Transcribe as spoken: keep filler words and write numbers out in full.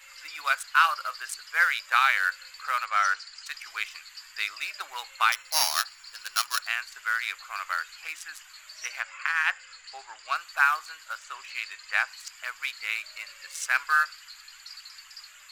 the U S out of this very dire coronavirus situation. They lead the world by far in the number and severity of coronavirus cases. They have had over one thousand associated deaths every day in December.